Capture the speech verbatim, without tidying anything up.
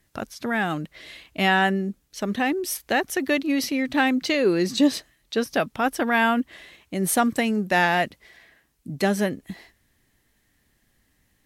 putzed around. And sometimes that's a good use of your time too, is just, just to putz around in something that doesn't